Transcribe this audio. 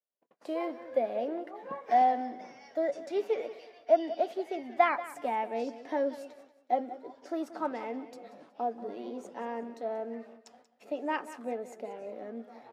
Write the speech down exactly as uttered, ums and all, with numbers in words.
Do you think, um, do you think, um, if you think that's scary, post, um, please comment on these, and um, if you think that's really scary, um,